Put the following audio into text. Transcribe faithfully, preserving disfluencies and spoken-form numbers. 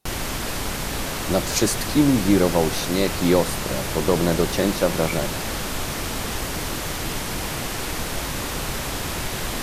Nad wszystkimi wirował śnieg i ostre, podobne do cięcia wrażenia.